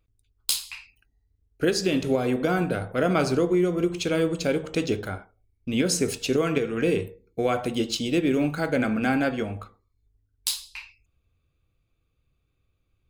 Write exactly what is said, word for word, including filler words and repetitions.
President wa Uganda waramazira obwire obuli kukirayo bukyali kutegeka ni Joseph Kironde Lule owategekire ebironkaga na munana byonka.